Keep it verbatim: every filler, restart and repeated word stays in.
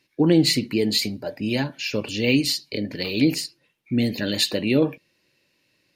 Una incipient simpatia sorgeix entre ells mentre en l'exterior